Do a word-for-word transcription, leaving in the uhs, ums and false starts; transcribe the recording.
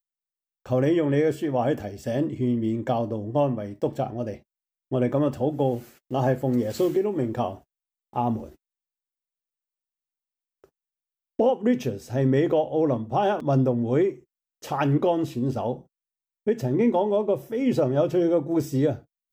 求你用你嘅說話去提醒、勸勉、教導、安慰、督責我哋。我哋咁嘅禱告，乃係奉耶穌基督名求，阿門。Bob Richards 係美國奧林匹克運動會撐桿選手，佢曾經講過一個非常有趣嘅故事啊！